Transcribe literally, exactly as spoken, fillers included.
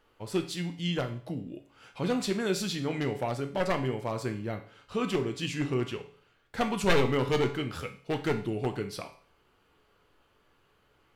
角色几乎依然顾我，好像前面的事情都没有发生，爆炸没有发生一样。喝酒了继续喝酒，看不出来有没有喝得更狠或更多或更少。